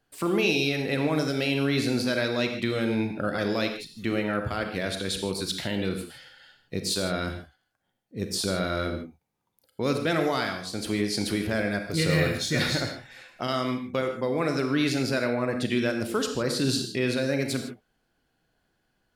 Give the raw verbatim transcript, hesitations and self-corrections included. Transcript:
For me, and, and one of the main reasons that I like doing, or I liked doing our podcast, I suppose it's kind of, it's, uh, it's, uh, well, it's been a while since we, since we've had an episode. Yes, yes. um, but, but one of the reasons that I wanted to do that in the first place is, is I think it's a,